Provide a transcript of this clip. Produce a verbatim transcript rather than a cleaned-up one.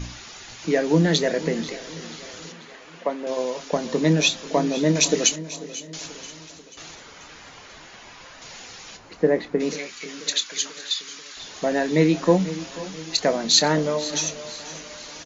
y algunas de repente. Cuando, cuanto menos, cuando menos te los... Esta es la experiencia de muchas personas. Van al médico, estaban sanos,